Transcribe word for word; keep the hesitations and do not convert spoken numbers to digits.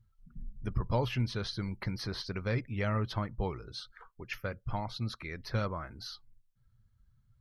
The propulsion system consisted of eight Yarrow-type boilers, which fed Parsons geared turbines.